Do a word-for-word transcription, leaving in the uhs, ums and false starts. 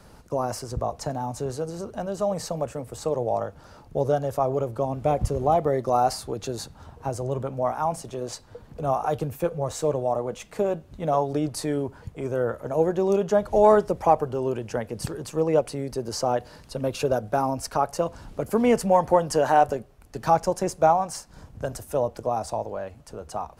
glass is about ten ounces, and there's, and there's only so much room for soda water. Well, then if I would have gone back to the library glass, which is has a little bit more ounceages, you know, I can fit more soda water, which could, you know, lead to either an over-diluted drink or the proper diluted drink. It's, it's really up to you to decide to make sure that balanced cocktail. But for me, it's more important to have the, the cocktail taste balance than to fill up the glass all the way to the top.